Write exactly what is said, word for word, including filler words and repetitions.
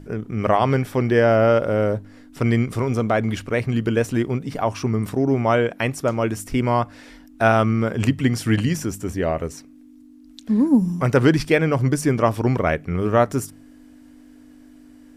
im Rahmen von der, äh, von den, von unseren beiden Gesprächen, liebe Leslie und ich auch schon mit dem Frodo mal ein, zwei Mal das Thema ähm, Lieblingsreleases des Jahres. Uh. Und da würde ich gerne noch ein bisschen drauf rumreiten. Du hattest